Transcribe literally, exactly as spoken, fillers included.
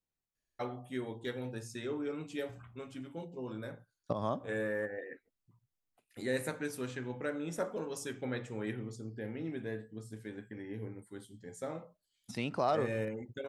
algo que, eu, que aconteceu e eu não tinha, não tive controle, né? Aham. E aí essa pessoa chegou para mim, sabe quando você comete um erro e você não tem a mínima ideia de que você fez aquele erro e não foi sua intenção? Sim, claro.